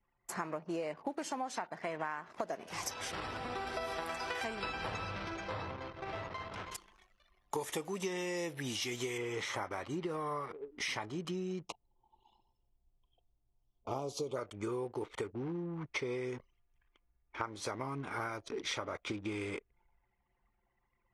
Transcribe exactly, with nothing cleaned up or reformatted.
همراهی خوب شما، شب بخیر و خدا نگهدار. خیلی گفتگوی ویژه خبری را شنیدید از رادیو گفتگو که همزمان از شبکه